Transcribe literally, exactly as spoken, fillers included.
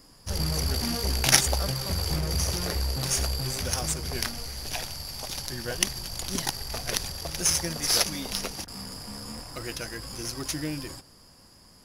This is the house up here. Are you ready? Yeah. Right. This is gonna be sweet. Okay, Tucker, this is what you're gonna do.